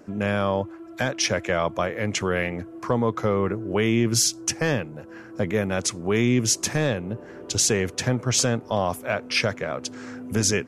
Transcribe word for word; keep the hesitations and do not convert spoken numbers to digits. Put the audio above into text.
now at checkout by entering promo code waves ten. Again, that's waves ten to save ten percent off at checkout. Visit